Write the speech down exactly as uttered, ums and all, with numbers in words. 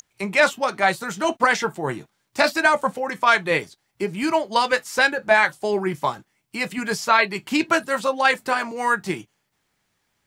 And guess what, guys? There's no pressure for you. Test it out for forty-five days. If you don't love it, send it back, full refund. If you decide to keep it, there's a lifetime warranty.